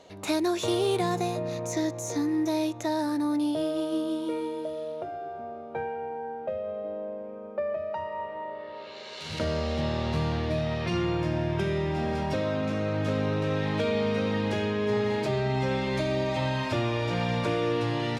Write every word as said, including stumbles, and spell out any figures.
手のひらで包んでいたのに、